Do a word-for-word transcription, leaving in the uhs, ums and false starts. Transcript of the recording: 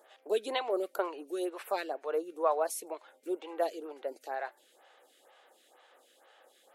gojine mono kan igoye go fala boray duwa wasibon no dinda irun dantara